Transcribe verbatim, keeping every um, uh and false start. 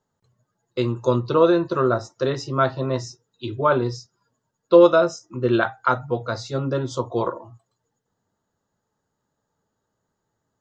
Encontró dentro las tres imágenes iguales, todas de la advocación del Socorro.